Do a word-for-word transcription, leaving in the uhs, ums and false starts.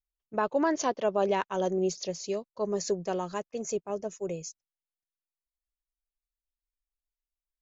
Va començar a treballar a l'administració com a subdelegat principal de Forest.